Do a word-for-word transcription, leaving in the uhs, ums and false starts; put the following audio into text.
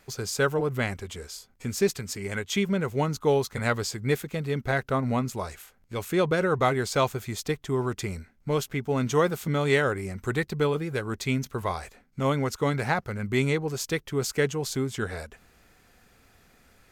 has several advantages. Consistency and achievement of one's goals can have a significant impact on one's life. You'll feel better about yourself if you stick to a routine. Most people enjoy the familiarity and predictability that routines provide. Knowing what's going to happen and being able to stick to a schedule soothes your head.